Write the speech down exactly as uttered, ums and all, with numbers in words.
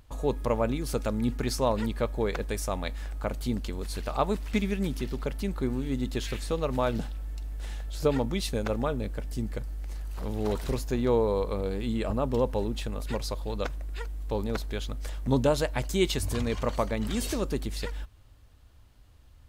ход провалился, там не прислал никакой этой самой картинки вот цвета. А вы переверните эту картинку, и вы видите, что все нормально. Что там обычная нормальная картинка. Вот, просто ее, э, и она была получена с марсохода вполне успешно. Но даже отечественные пропагандисты, вот эти все,